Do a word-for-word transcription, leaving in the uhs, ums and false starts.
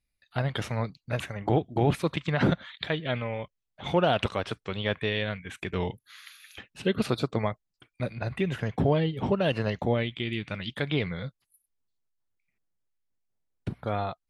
あ、なんかその、なんですかね、ゴ、ゴースト的なかい、あの、ホラーとかはちょっと苦手なんですけど、それこそちょっとまあ、な、なんていうんですかね、怖い、ホラーじゃない怖い系で言うと、あの、イカゲームとか、